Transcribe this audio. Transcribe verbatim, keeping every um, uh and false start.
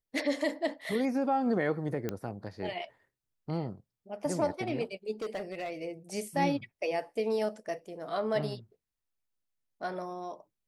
クイズ番組はよく見たけどさ、昔。はい。うん。でもや私もテレビってみよで見てたぐらいで、実う。う際なんん。かやってみようとかっていうのはあんまり、うん。あの、